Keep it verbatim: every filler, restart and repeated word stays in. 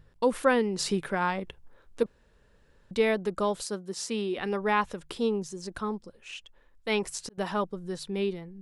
"O friends," he cried, "the dared the gulfs of the sea, and the wrath of kings is accomplished, thanks to the help of this maiden.